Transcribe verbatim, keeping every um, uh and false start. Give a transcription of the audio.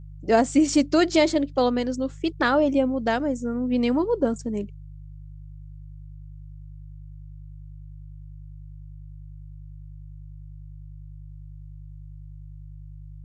Eu assisti tudinho achando que pelo menos no final ele ia mudar, mas eu não vi nenhuma mudança nele.